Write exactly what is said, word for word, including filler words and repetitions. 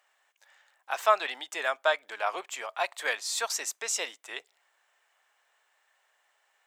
Afin de limiter l'impact de la rupture actuelle sur ces spécialités,